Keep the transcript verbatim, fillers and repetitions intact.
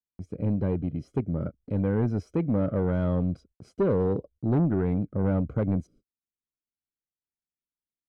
to end diabetes stigma. And there is a stigma around, still lingering around pregnancy